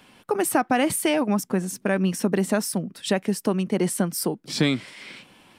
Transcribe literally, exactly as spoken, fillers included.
começar a aparecer algumas coisas pra mim sobre esse assunto, já que eu estou me interessando sobre. Sim.